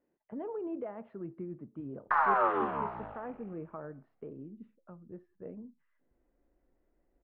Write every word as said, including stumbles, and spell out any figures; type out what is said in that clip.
And then we need to actually do the deal. It's a surprisingly hard stage of this thing.